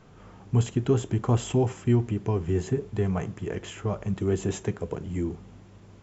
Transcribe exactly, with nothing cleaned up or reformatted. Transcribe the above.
Mosquitoes because so few people visit they might be extra enthusiastic about you.